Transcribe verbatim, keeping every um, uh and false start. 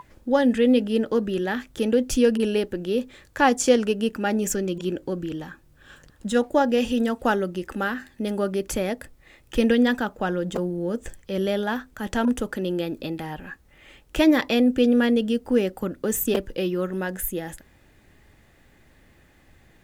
wuondre ni gin obila kendo tiyo gi lepgi kaachiel gi gik ma nyiso ni gin obila. Jokwage hinyo kwalo gik ma nengogi tek kendo nyaka kwalo jowuoth e lela kata mtokni ng'eny e ndara. Kenya en piny ma nigi kuwe kod osiep e yor mag siasa.